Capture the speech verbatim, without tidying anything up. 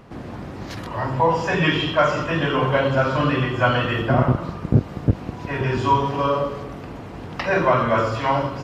Renforcer l'efficacité de l'organisation de l'examen d'État et des autres évaluations